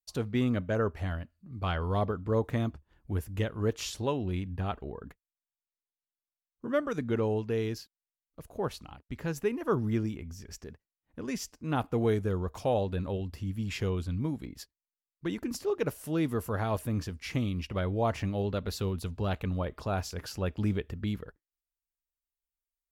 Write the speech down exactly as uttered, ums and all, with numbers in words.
of Being a Better Parent by Robert Brokamp with get rich slowly dot org. Remember the good old days? Of course not, because they never really existed. At least not the way they're recalled in old T V shows and movies. But you can still get a flavor for how things have changed by watching old episodes of black and white classics like Leave It to Beaver.